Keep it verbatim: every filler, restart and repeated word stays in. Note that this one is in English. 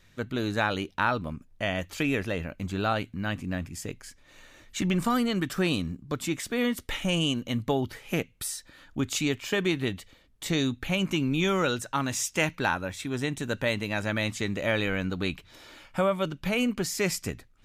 Velvet Blues Alley album uh, three years later, in July nineteen ninety-six. She'd been fine in between, but she experienced pain in both hips, which she attributed to painting murals on a stepladder. She was into the painting, as I mentioned earlier in the week. However, the pain persisted,